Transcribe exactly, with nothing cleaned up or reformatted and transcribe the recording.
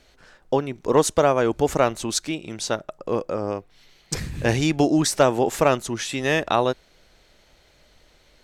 Oni rozprávajú po francúzsky, im sa uh, uh, hýbu ústa vo francúzštine, ale